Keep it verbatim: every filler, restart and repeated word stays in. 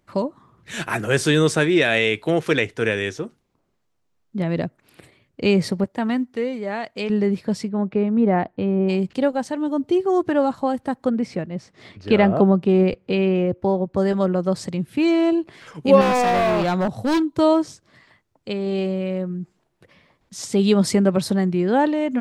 Jo, Ah, no, eso yo no sabía. Eh, ¿cómo fue la historia de eso? ya verá. Eh, supuestamente ya él le dijo así como que, mira, eh, quiero casarme contigo, pero bajo estas condiciones, que eran Ya. como que eh, po- podemos los dos ser infiel y no es necesario que ¡Wow! vivamos juntos, eh, seguimos siendo personas individuales,